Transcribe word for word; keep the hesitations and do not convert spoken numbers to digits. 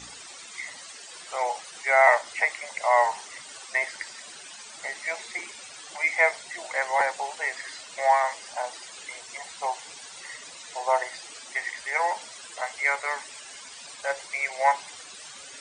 So we are checking our disk. As you see, we have two available disks. One has been installed Solaris Disk Zero, and the other that we want